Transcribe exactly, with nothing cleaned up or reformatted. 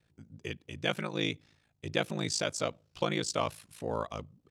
it, it definitely it definitely sets up plenty of stuff for a